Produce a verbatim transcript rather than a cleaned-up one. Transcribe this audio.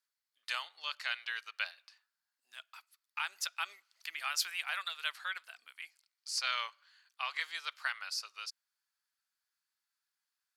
Don't Look Under the Bed. No, I'm t- I'm gonna be honest with you. I don't know that I've heard of that movie. So, I'll give you the premise of this.